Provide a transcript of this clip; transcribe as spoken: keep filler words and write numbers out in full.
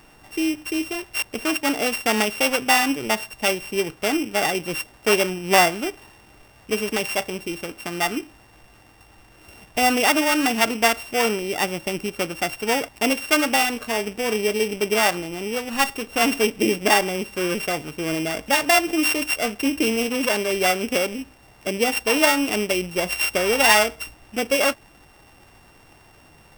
Peter. The first one is from my favorite band, Last Time Houston, that I just freaking love. This is my second t-shirt from them. And the other one my hubby bought for me as a thank you for the festival, and it's from a band called Borgerlig Begravning, and you'll have to translate these band names for yourself if you want to know. That band consists of two teenagers and a young kid, and yes, they're young and they just started out, but they are